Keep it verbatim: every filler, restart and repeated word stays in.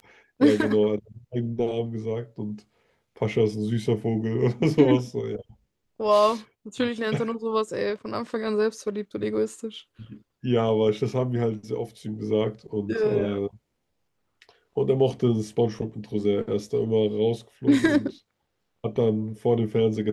Ja, genau, er hat einen Namen gesagt und Pascha ist ein süßer Vogel oder sowas. So, ja. Wow, natürlich lernt er noch sowas, ey. Von Anfang an selbstverliebt und egoistisch. Ja, aber das haben wir halt sehr oft zu ihm gesagt und, Ja, ja. äh, und er mochte das SpongeBob-Intro sehr. Er ist da immer rausgeflogen und hat dann vor dem Fernseher